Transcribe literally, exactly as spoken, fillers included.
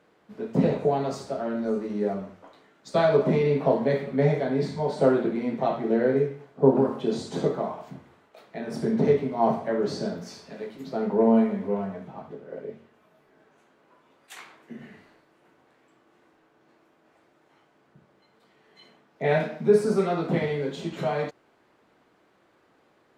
the Tijuana style, no, the um, style of painting called Me Mexicanismo started to gain popularity, her work just took off. And it's been taking off ever since. And it keeps on growing and growing in popularity. And this is another painting that she tried